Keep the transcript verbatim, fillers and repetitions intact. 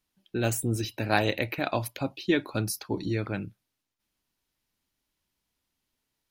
lassen sich Dreiecke auf Papier konstruieren.